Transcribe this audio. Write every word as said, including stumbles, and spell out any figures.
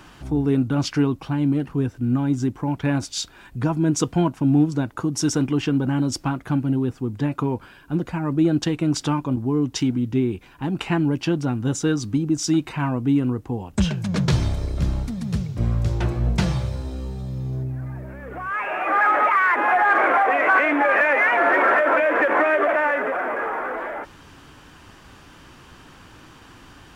For the industrial climate with noisy protests, government support for moves that could see Saint Lucian Bananas part company with Wibdeco, and the Caribbean taking stock on World T B Day. I'm Ken Richards and this is B B C Caribbean Report.